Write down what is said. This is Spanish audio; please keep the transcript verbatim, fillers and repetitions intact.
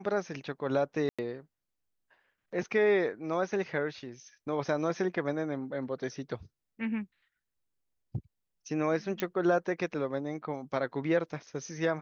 compras el chocolate, es que no es el Hershey's, no, o sea, no es el que venden en, en botecito, Ujú. sino es un chocolate que te lo venden como para cubiertas, así se llama.